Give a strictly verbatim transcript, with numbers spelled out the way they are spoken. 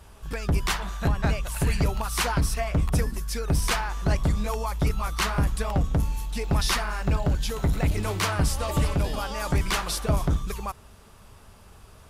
Banging my neck free on my socks hat tilted to the side like you know I get my grind on, get my shine on. Jury black and no rhinestone. If you don't know by now, baby, I'm a star. Look at my